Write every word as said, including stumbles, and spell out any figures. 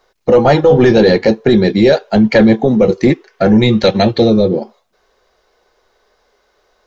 Però mai no oblidaré aquest primer dia en què m'he convertit en un internauta de debò.